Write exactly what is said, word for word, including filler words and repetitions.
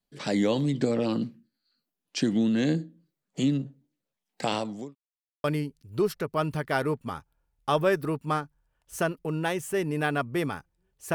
پیامی دارن چگونه این تحول पनि दुष्ट पन्थका रूपमा अवैध रूपमा सन् उन्नाइस सय निनानब्बेमा